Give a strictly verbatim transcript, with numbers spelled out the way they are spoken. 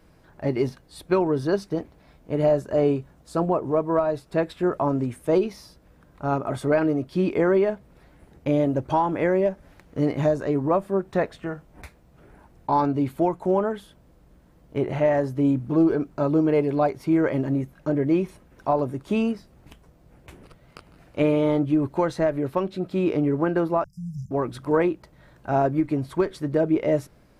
It is spill resistant. It has a somewhat rubberized texture on the face uh, or surrounding the key area and the palm area, and it has a rougher texture on the four corners. It has the blue illuminated lights here and underneath, underneath all of the keys. And you of course have your function key and your Windows lock. Works great. Uh, you can switch the W S